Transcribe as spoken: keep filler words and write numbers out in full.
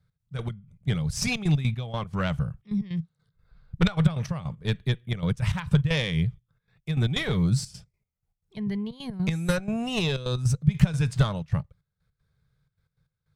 that would, you know, seemingly go on forever. Mm-hmm. But not with Donald Trump. It, it, you know, it's a half a day in the news. In the news. In the news because it's Donald Trump.